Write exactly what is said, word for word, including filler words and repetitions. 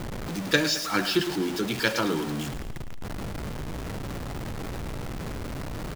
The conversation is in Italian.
di test al circuito di Catalogna.